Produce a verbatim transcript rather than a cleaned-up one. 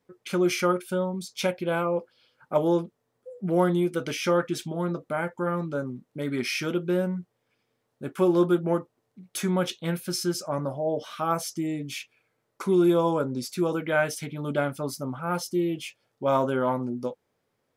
Killer Shark films. Check it out. I will warn you that the shark is more in the background than maybe it should have been. They put a little bit more, too much emphasis on the whole hostage, Coolio and these two other guys taking Lou Diamond Phillips them hostage while they're on the